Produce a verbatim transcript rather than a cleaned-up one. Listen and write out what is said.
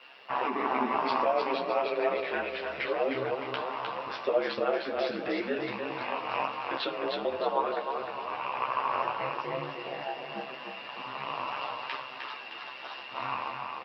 This dog is not any kind of drug. This dog is not sedated. It's a normal dog.